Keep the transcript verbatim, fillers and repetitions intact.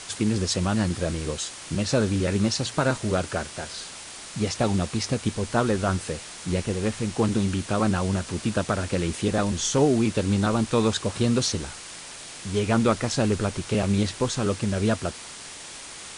Fines de semana entre amigos, mesa de billar y mesas para jugar cartas. Y hasta una pista tipo table dance, ya que de vez en cuando invitaban a una putita para que le hiciera un show y terminaban todos cogiéndosela. Llegando a casa le platiqué a mi esposa lo que me había platicado.